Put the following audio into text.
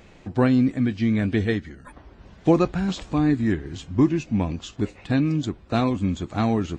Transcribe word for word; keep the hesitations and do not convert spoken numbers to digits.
brain imaging and behavior. For the past five years, Buddhist monks with tens of thousands of hours of